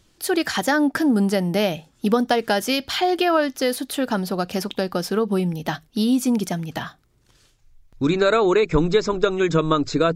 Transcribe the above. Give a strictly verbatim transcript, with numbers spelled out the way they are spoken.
수출이 가장 큰 문제인데 이번 달까지 팔 개월째 수출 감소가 계속될 것으로 보입니다. 이희진 기자입니다. 우리나라 올해 경제 성장률 전망치가